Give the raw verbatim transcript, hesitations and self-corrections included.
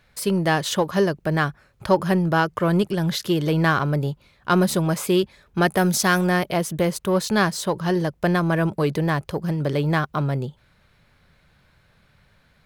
ꯁꯤꯡꯗ ꯁꯣꯛꯍꯜꯂꯛꯄꯅ ꯊꯣꯛꯍꯟꯕ ꯀ꯭ꯔꯣꯅꯤꯛ ꯂꯪꯁꯀꯤ ꯂꯥꯏꯅꯥ ꯑꯃꯅꯤ ꯑꯃꯁꯨꯡ ꯃꯁꯤ ꯃꯇꯝ ꯁꯥꯡꯅ ꯑꯦꯁꯕꯦꯁꯇꯣꯁꯅ ꯁꯣꯛꯍꯜꯂꯛꯄꯅ ꯃꯔꯝ ꯑꯣꯏꯗꯨꯅ ꯊꯣꯛꯍꯟꯕ ꯂꯥꯏꯅꯥ ꯑꯃꯅꯤ꯫